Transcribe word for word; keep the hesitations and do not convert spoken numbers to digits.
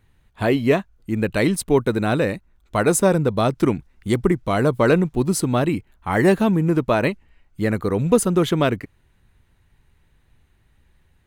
ஹய்யா! இந்த டைல்ஸ் போட்டதுனால பழசா இருந்த பாத்ரூம் எப்படி பளபளன்னு புதுசு மாறி அழகா மின்னுது பாரேன், எனக்கு ரொம்ப சந்தோஷமா இருக்கு.